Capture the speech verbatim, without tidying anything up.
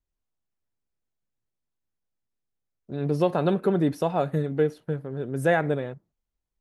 بالظبط، عندهم الكوميدي بصراحه بس مش زي عندنا يعني.